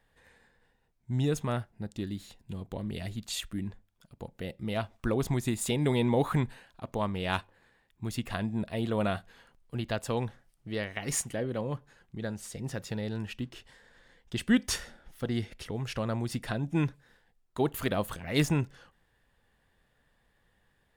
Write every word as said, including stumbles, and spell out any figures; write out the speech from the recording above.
müssen wir natürlich noch ein paar mehr Hits spielen. Ein paar mehr Blasmusik-Sendungen machen, ein paar mehr Musikanten einladen. Und ich darf sagen, wir reißen gleich wieder an mit einem sensationellen Stück. Gespielt von den Klagensteiner Musikanten Gottfried auf Reisen.